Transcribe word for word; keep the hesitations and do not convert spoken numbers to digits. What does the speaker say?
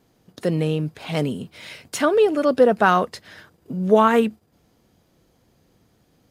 the name Penny. Tell me a little bit about why